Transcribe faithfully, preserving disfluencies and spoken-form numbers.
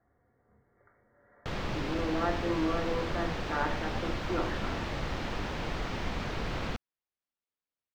Маленькая Саша Вкусняшка.